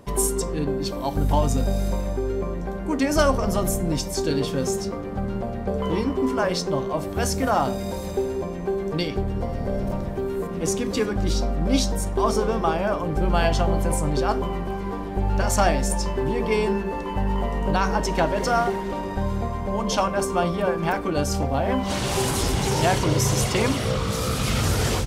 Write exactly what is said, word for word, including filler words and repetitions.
Jetzt, ich brauche eine Pause. Gut, hier ist auch ansonsten nichts, stelle ich fest. Hier hinten vielleicht noch, auf Presskila. Nee. Es gibt hier wirklich nichts außer Willmaier und Willmaier schauen wir uns jetzt noch nicht an. Das heißt, wir gehen nach Attika Beta und schauen erstmal hier im Herkules vorbei. Herkules-System.